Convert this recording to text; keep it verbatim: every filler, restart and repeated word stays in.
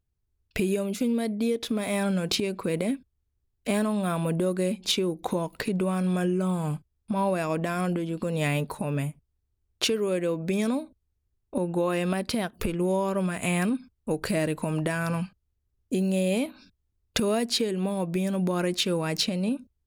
Pi yomcwiny madit ma eno tye kwede, en ongamo doge ci okok ki dwon malongo ma oweko dano ducu gunyang i kome. Ci rwode obino ogoye matek pi lworo ma en oketo i kom dano. I ngeye, too acel ma obino bote ci owace ni